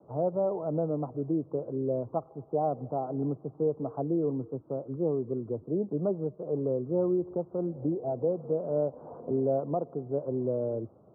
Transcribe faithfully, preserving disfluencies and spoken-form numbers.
هذا وامام محدوديه سقف الاستيعاب نتاع المستشفيات المحليه والمستشفى الجهوي بالقصرين، المجلس الجهوي تكفل باعداد المركز